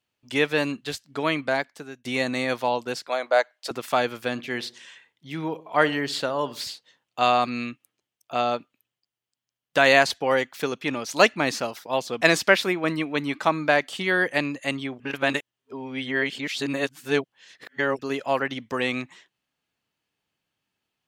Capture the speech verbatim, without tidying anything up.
given just going back to the D N A of all this, going back to the five Avengers, you are yourselves um, uh, diasporic Filipinos, like myself also, and especially when you when you come back here and and you you're here, already bring